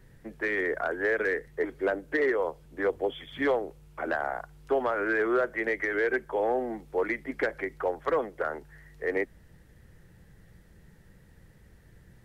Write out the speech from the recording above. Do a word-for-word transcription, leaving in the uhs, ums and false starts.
Ayer el planteo de oposición a la toma de deuda tiene que ver con políticas que confrontan en